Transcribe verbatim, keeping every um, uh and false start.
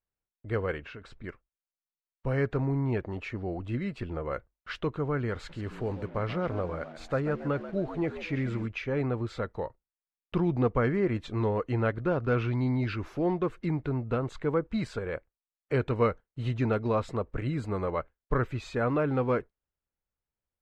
— говорит Шекспир. Поэтому нет ничего удивительного, что кавалерские фонды Пожарного стоят на кухнях чрезвычайно высоко. Трудно поверить, но иногда даже не ниже фондов интендантского писаря, этого единогласно признанного профессионального